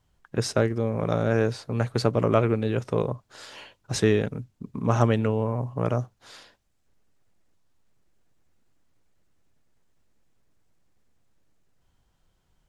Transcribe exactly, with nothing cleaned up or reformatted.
Exacto, ahora es una excusa para hablar con ellos todo así más a menudo, ¿verdad?